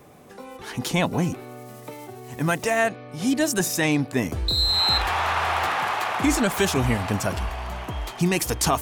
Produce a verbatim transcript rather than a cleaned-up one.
I can't wait. And my dad, he does the same thing. He's an official here in Kentucky. He makes the tough